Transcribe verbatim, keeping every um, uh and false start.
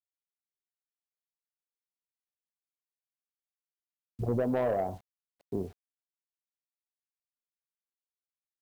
Muy de moda. Sí.